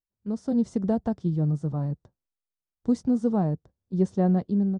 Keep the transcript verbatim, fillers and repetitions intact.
Но Соня всегда так ее называет. Пусть называет, если она именно